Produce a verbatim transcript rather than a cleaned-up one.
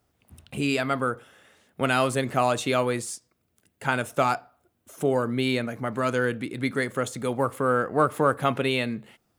he, I remember when I was in college, he always kind of thought for me and like my brother, it'd be, it'd be great for us to go work for, work for a company and